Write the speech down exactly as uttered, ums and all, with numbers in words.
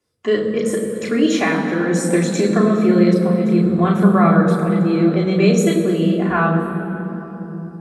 The it's three chapters, there's two from Ophelia's point of view, one from Robert's point of view, and they basically have